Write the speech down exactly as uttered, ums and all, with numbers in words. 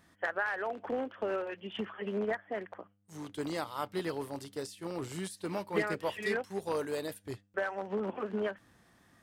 ça va à l'encontre euh, du suffrage universel, quoi. Vous teniez à rappeler les revendications, justement, qui ont été portées pour euh, le N F P. Ben, on veut revenir